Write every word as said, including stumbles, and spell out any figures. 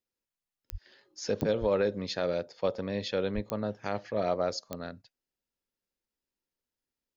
سپهر وارد میشود. فاطمه اشاره میکند حرف را عوض کنند.